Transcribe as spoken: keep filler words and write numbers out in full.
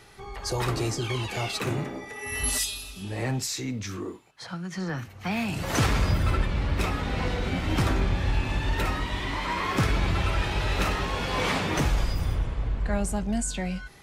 Solve the cases when the cops come. Nancy Drew. So this is a thing. Girls love mystery.